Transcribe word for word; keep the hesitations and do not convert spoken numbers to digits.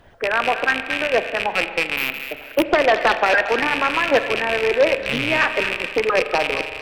Quedamos tranquilos y hacemos el teniente. Esta es la etapa de cuna de mamá y de cuna de bebé vía el Ministerio de Salud.